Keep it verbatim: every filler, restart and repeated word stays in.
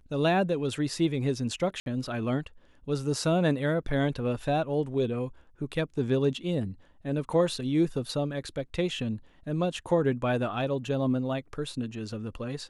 The lad that was receiving his instructions, I learnt, was the son and heir apparent of a fat old widow who kept the village inn, and of course a youth of some expectation, and much courted by the idle gentleman-like personages of the place.